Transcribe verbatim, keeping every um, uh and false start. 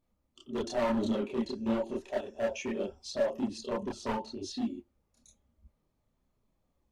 The town is located north of Kalipatria, southeast of the Salton Sea.